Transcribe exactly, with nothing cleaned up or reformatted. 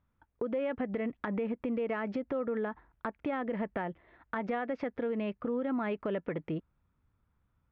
ഉദയഭദ്രൻ അദ്ദേഹത്തിന്റെ രാജ്യത്തോടുള്ള അത്യാഗ്രഹത്താൽ അജാതശത്രുവിനെ ക്രൂരമായി കൊലപ്പെടുത്തി.